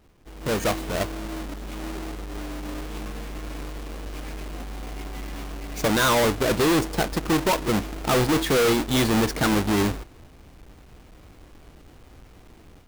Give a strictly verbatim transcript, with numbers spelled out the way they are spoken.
There's off there. So now all I've got to do is tactically block them. I was literally using this camera view